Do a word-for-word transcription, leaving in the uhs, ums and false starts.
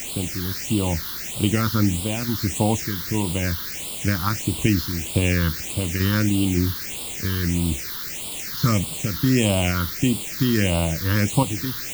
som det er ti år. Og det gør sådan en verden til forskel på, hvad, hvad aktieprisen kan, kan være lige nu. Øhm, så, så det er, det, det er, ja, jeg tror, det er det.